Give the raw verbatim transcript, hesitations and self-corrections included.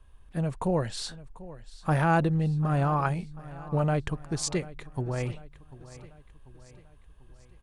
And of course, I had him in my eye when I took the stick away.